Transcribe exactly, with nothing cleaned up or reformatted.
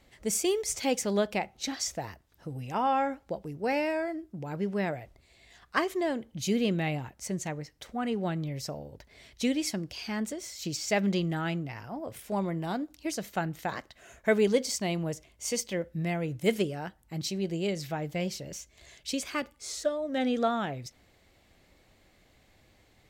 The Seams takes a look at just that, who we are, what we wear, and why we wear it. I've known Judy Mayotte since I was twenty-one years old. Judy's from Kansas. She's seventy-nine now, a former nun. Here's a fun fact. Her religious name was Sister Mary Vivia, and she really is vivacious. She's had so many lives.